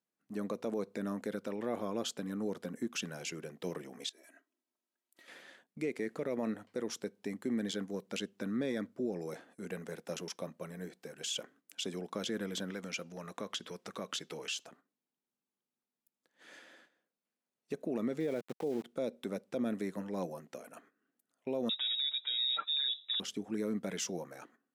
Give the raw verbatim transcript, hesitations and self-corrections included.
jonka tavoitteena on kerätä rahaa lasten ja nuorten yksinäisyyden torjumiseen. G G Karavan perustettiin kymmenisen vuotta sitten Meidän puolue yhdenvertaisuuskampanjan yhteydessä. Se julkaisi edellisen levynsä vuonna kaksituhattakaksitoista. Ja kuulemme vielä, että koulut päättyvät tämän viikon lauantaina. Lauantaina juhlia ympäri Suomea.